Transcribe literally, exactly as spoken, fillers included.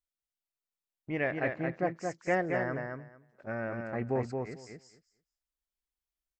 Mira, aquí en Tlaxcala am, hay bosques